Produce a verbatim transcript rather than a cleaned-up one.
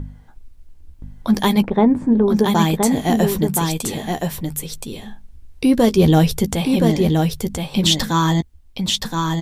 Und eine grenzenlose, und eine Weite, grenzenlose eröffnet, Weite sich dir. eröffnet sich dir. Über dir leuchtet der Himmel, Über dir leuchtet der Himmel in Strahlen, in Strahlen.